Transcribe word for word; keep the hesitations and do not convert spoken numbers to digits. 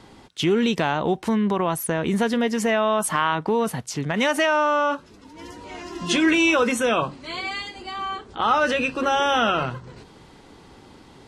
줄리가 오픈 보러 왔어요. 인사 좀 해주세요. 사구사칠. 안녕하세요. 안녕하세요. 줄리 어디 있어요? 네, 내가. 아, 저기 있구나.